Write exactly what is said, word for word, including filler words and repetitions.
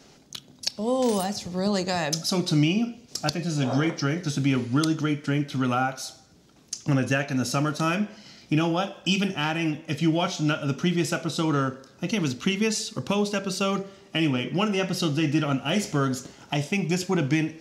Oh, that's really good. So to me, I think this is a great drink. This would be a really great drink to relax on a deck in the summertime. You know what? Even adding, if you watched the previous episode, or I can't remember if it was previous or post episode. Anyway, one of the episodes they did on icebergs, I think this would have been